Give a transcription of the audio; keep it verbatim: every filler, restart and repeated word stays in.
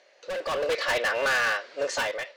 วันก่อนมึงไปถ่ายหนังมามึงใส่ไหม